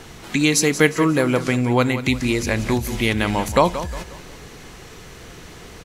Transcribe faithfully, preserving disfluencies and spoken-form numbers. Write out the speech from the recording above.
T S I Petrol developing one eighty P S and two fifty newton meters of torque.